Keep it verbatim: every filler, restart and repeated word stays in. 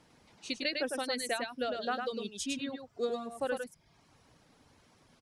și trei persoane se află la domiciliu fără